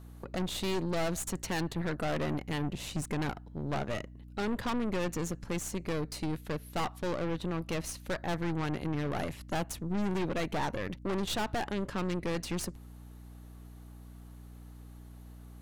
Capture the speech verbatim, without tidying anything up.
and she loves to tend to her garden, and she's gonna love it. Uncommon Goods is a place to go to for thoughtful, original gifts for everyone in your life. That's really what I gathered. When you shop at Uncommon Goods, you're supposed